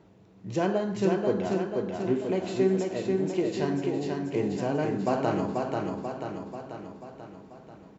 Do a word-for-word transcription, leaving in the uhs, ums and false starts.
Jalan Cempedak, Reflections at Bukit Chandu and Jalan Batalong.